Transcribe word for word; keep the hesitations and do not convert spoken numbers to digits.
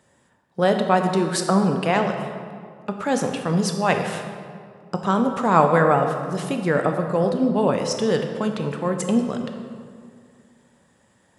led by the Duke's own galley, a present from his wife, upon the prow whereof the figure of a golden boy stood pointing towards England.